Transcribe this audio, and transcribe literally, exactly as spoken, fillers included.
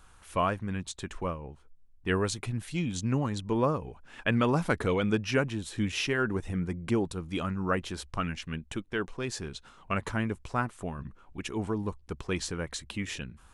Five minutes to twelve. There was a confused noise below, and Malefico and the judges who shared with him the guilt of the unrighteous punishment took their places on a kind of platform which overlooked the place of execution.